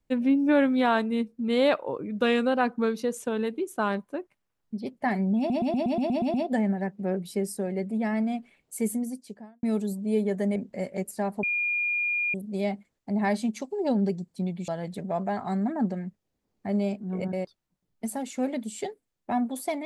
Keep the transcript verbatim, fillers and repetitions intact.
Bilmiyorum yani neye o- dayanarak böyle bir şey söylediyse artık. Cidden ne neye dayanarak böyle bir şey söyledi? Yani sesimizi çıkarmıyoruz diye ya da ne e, etrafa bakıyoruz diye hani her şeyin çok mu yolunda gittiğini düşünüyorlar acaba? Ben anlamadım. Hani Evet. mesela şöyle düşün. Ben bu sene